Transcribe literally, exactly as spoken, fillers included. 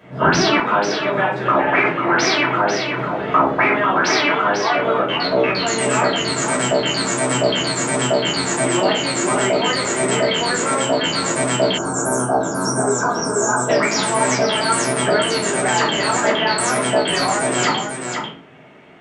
I'm going to go back to the back.